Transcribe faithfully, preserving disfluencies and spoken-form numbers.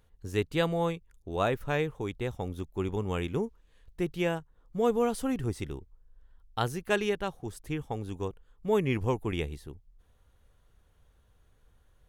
যেতিয়া মই ৱাই-ফাইৰ সৈতে সংযোগ কৰিব নোৱাৰিলো তেতিয়া মই বৰ আচৰিত হৈছিলো। আজিকালি এটা সুস্থিৰ সংযোগত মই নিৰ্ভৰ কৰি আহিছো।